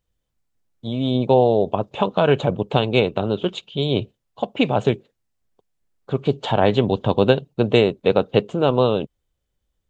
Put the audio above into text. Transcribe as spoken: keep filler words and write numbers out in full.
이거 맛 평가를 잘 못하는 게 나는 솔직히 커피 맛을 그렇게 잘 알진 못하거든? 근데 내가 베트남은